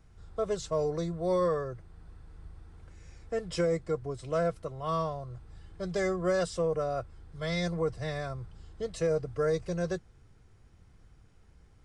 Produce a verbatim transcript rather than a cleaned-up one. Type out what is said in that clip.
of his holy word. And Jacob was left alone, and there wrestled a man with him until the breaking of the